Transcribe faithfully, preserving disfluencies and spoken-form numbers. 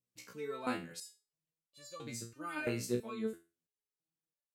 clear aligners. Just don't be surprised if all your